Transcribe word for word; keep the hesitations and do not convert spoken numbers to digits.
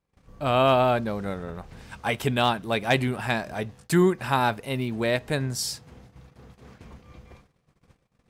Uh, no, no, no, no. I cannot, like, I don't have, I don't have any weapons.